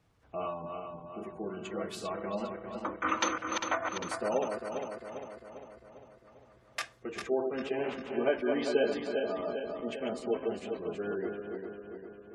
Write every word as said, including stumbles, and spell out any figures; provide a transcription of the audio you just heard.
um, with a quarter inch drive socket on it. You install it. Put your torque wrench in. You'll have to reset it. Uh, inch pound torque wrenches are very